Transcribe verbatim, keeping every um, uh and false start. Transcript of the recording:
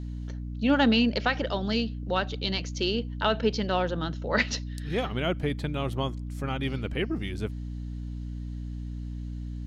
You know what I mean? If I could only watch N X T, I would pay ten dollars a month for it. Yeah, I mean, I would pay ten dollars a month for not even the pay-per-views. If